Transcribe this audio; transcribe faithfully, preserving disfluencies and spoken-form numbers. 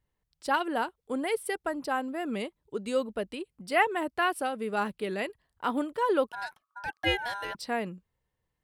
चावला उन्नैस सए पञ्चानबे मे उद्योगपति जय मेहतासँ विवाह कयलनि आ हुनका लोकनिक तीन पुत्र छनि।